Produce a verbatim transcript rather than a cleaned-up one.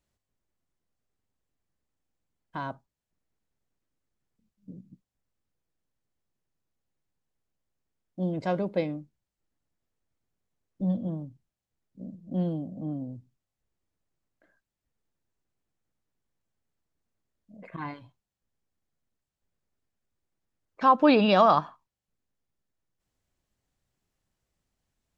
ครับอืมชอบทุกเพลงอืมอืมอืมอืมใครชอบผู้หญิงเหรอเหรอ